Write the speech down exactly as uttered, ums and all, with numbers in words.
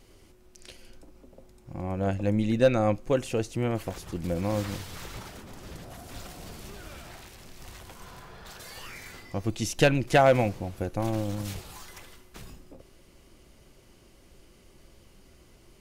Voilà, la Milidane a un poil surestimé ma force tout de même. Hein. Enfin, faut qu'il se calme carrément quoi en fait. Hein.